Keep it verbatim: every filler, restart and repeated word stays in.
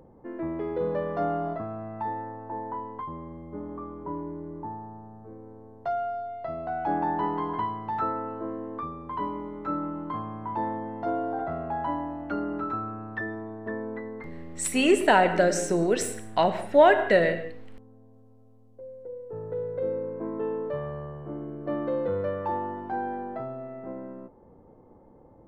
Seas are the source of water.